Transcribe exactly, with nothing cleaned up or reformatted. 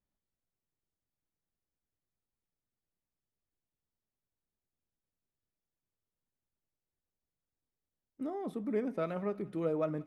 No, súper bien, está en la infraestructura igualmente.